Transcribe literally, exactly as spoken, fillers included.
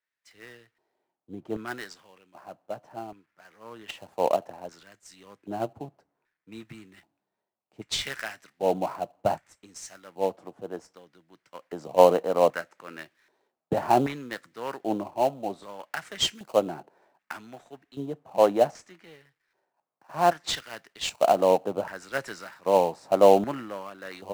میگه من اظهار محبتم برای شفاعت حضرت زیاد نبود. میبینه که چقدر با محبت این صلوات رو فرستاده بود تا اظهار ارادت کنه، به همین مقدار اونها مضاعفش میکنن. اما خب این یه پایه است دیگه. هر چقدر عشق و علاقه به حضرت زهرا سلام الله علیها